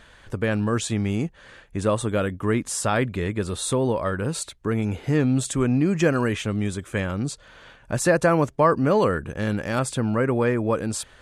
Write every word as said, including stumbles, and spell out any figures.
the band Mercy Me. He's also got a great side gig as a solo artist, bringing hymns to a new generation of music fans. I sat down with Bart Millard and asked him right away what inspired